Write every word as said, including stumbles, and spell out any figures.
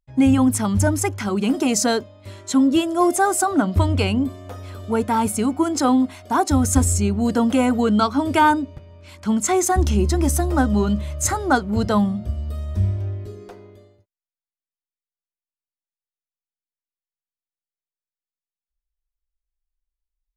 利用沉浸式投影技術，重現澳洲森林風景，為大小觀眾打造實時互動嘅玩樂空間，同棲身其中嘅生物們親密互動。